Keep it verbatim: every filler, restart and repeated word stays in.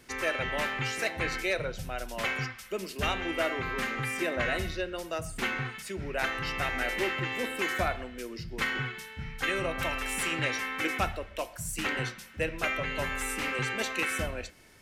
terremotos, secas, guerras, maremotos. Vamos lá mudar o rumo. Se a laranja não dá sumo, se o buraco está mais louco, vou surfar no meu esgoto. Neurotoxinas, hepatotoxinas, dermatotoxinas, mas quem são estas?